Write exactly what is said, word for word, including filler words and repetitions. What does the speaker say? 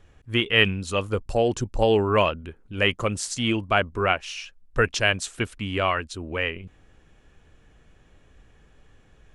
The ends of the pole-to-pole rod lay concealed by brush, perchance fifty yards away.